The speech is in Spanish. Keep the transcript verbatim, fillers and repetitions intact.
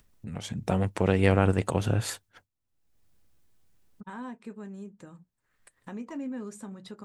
Nos sentamos por ahí a hablar de cosas. Ah, qué bonito. A mí también me gusta mucho